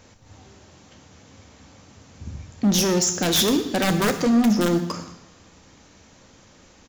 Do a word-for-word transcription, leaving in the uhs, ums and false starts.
джой скажи работа не волк